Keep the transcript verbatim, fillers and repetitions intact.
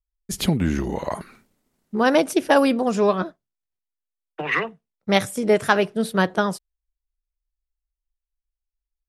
Question du jour. Mohamed Sifaoui, bonjour. Bonjour. Merci d'être avec nous ce matin.